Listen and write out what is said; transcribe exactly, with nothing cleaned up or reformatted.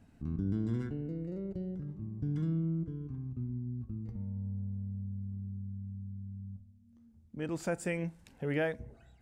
Middle setting, here we go.